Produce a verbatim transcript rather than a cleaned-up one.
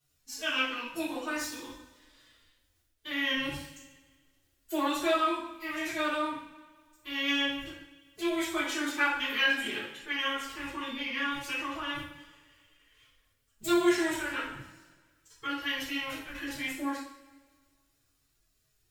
Local high school. And photos got out, images got out, and nobody was quite sure what's happening as yet. Right now it's ten twenty a m Central Time. Nobody sure what's going to happen. On Thanksgiving, it appears to be forced